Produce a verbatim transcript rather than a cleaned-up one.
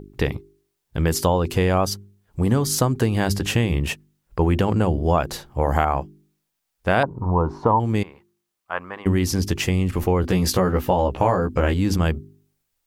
Amidst all the chaos, we know something has to change, but we don't know what or how. That was so me. I had many reasons to change before things started to fall apart, but I used my